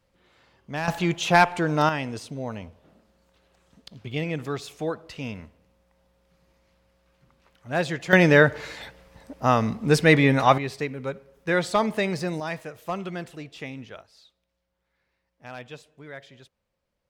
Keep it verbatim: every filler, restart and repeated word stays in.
Matthew chapter nine this morning, beginning in verse fourteen. And as you're turning there, um, this may be an obvious statement, but there are some things in life that fundamentally change us. And I just, we were actually just